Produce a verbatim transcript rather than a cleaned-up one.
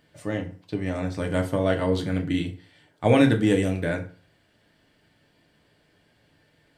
Frame, to be honest. Like, I felt like I was gonna be, I wanted to be a young dad.